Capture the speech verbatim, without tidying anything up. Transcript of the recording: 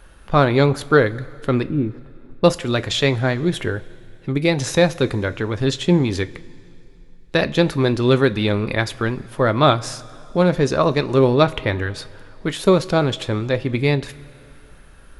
Upon a young sprig, from the east, lustered like a Shanghai rooster, and began to sass the conductor with his chin music. That gentleman delivered the young aspirant for a muss, one of his elegant little left-handers, which so astonished him that he began to